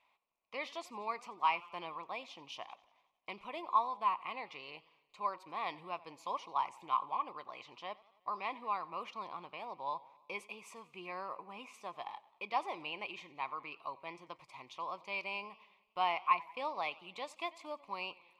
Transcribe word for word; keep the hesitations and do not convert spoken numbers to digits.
There's just more to life than a relationship, and putting all of that energy towards men who have been socialized to not want a relationship, or men who are emotionally unavailable, is a severe waste of it. It doesn't mean that you should never be open to the potential of dating, but I feel like you just get to a point